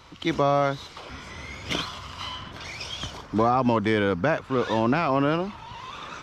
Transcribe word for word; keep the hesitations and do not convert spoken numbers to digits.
Thank you, boss. Boy, I almost did a backflip on that one, didn't I?